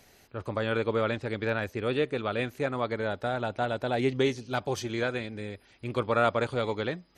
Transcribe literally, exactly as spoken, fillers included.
los compañeros de COPE Valencia que empiezan a decir, oye, que el Valencia no va a querer a tal, a tal, a tal. ¿Ahí veis la posibilidad de, de incorporar a Parejo y a Coquelin?